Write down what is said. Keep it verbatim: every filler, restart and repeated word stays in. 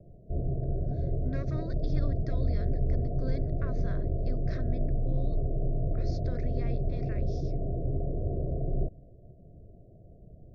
Nofel i oedolion gan Glyn Adda yw Camun Ôl a Storïau Eraill.